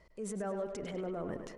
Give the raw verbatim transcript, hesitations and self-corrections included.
Isabel looked at him a moment.